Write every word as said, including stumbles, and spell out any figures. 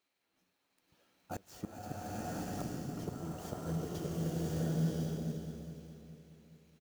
Als